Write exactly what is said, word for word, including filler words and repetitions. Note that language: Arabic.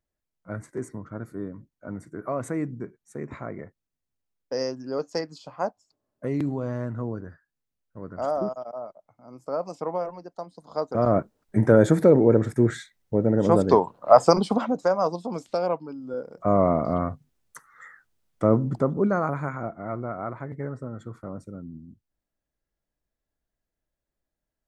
انا نسيت اسمه، مش عارف ايه. انا نسيت اه سيد سيد حاجه. آه، الواد سيد الشحات. ايوه هو ده، هو ده اه شفتوه. اه اه انا استغربت، بس ربع هرمي ده بتاع مصطفى خاطر. اه انت شفته ولا ما شفتوش؟ هو ده انا كان قصدي عليه. شفته، اصل انا بشوف احمد فهمي على طول فمستغرب من ال... اه اه طب طب قول لي على على على, على حاجه كده مثلا اشوفها مثلا.